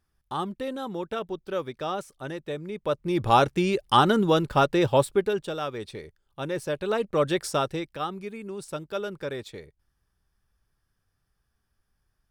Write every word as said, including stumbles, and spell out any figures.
આમ્ટેના મોટા પુત્ર વિકાસ અને તેમની પત્ની ભારતી આનંદવન ખાતે હોસ્પિટલ ચલાવે છે અને સેટેલાઇટ પ્રોજેક્ટ્સ સાથે કામગીરીનું સંકલન કરે છે.